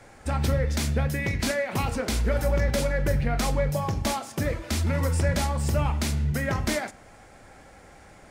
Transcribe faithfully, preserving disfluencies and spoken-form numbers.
Tricks, the D J Hustle, you're doing it, doing it big, you know it bombastic. Lyrics say don't stop, me and bass.